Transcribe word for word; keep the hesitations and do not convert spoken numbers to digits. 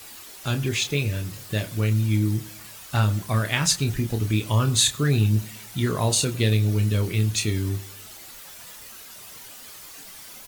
understand that when you um, are asking people to be on screen, you're also getting a window into